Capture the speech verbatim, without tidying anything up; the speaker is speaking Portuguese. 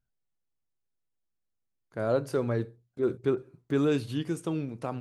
Cara do céu, mas pel- pel- pelas dicas tão, tá